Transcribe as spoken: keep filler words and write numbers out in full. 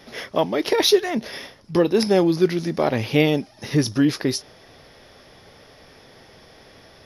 I might cash it in. Bro, this man was literally about to hand his briefcase